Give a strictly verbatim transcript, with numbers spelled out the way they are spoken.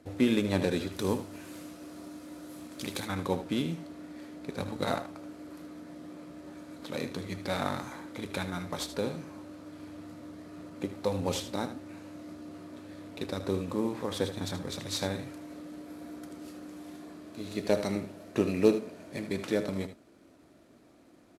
Copy linknya dari YouTube, di kanan copy, kita buka, setelah itu kita klik kanan paste, klik tombol start, kita tunggu prosesnya sampai selesai. Kita akan download M P tiga atau